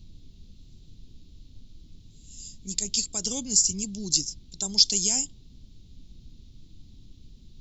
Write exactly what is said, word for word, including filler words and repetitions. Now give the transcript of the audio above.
Никаких подробностей не будет, потому что я